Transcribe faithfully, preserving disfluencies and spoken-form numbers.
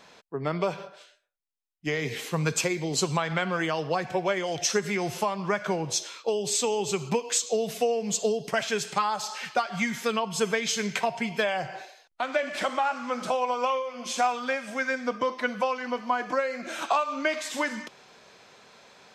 Remember? Yea, from the tables of my memory I'll wipe away all trivial fond records, all sores of books, all forms, all pressures past, that youth and observation copied there. And then commandment all alone shall live within the book and volume of my brain, unmixed with